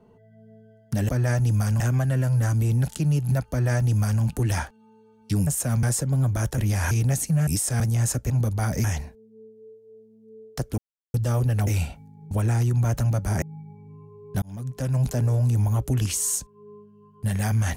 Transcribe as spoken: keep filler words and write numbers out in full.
Nalala ni Manong, naman na lang namin na kinidnap pala ni Manong Pula yung kasama sa mga bateryahe na sinaisa niya sa pangbabaean. Tatlo daw na nawe, wala yung batang babae. Nang magtanong-tanong yung mga pulis, nalaman